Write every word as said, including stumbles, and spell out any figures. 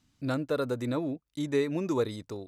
ನಂತರದ ದಿನವೂ ಇದೇ ಮುಂದುವರಿಯಿತು.